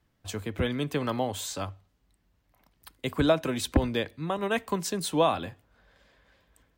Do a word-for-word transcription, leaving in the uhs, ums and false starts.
che probabilmente è una mossa, e quell'altro risponde: ma non è consensuale.